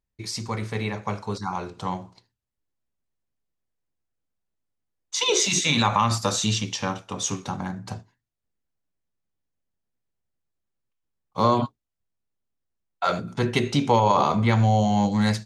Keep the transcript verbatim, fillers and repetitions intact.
Si può riferire a qualcos'altro? Sì, sì, sì, la pasta, sì, sì, certo, assolutamente. Oh, eh, perché tipo abbiamo